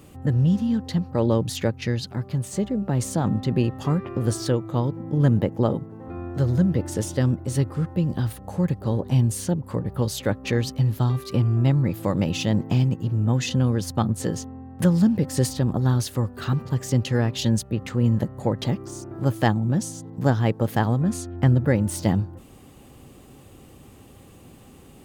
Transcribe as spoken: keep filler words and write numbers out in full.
The mediotemporal lobe structures are considered by some to be part of the so-called limbic lobe. The limbic system is a grouping of cortical and subcortical structures involved in memory formation and emotional responses. The limbic system allows for complex interactions between the cortex, the thalamus, the hypothalamus, and the brainstem.